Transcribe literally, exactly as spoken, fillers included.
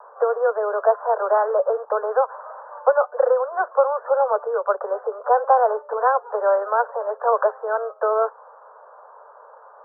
de Eurocasa Rural en Toledo. Bueno, reunidos por un solo motivo, porque les encanta la lectura, pero además en esta ocasión todos